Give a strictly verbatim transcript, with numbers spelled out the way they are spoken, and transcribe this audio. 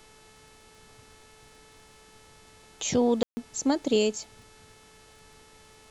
чудо смотреть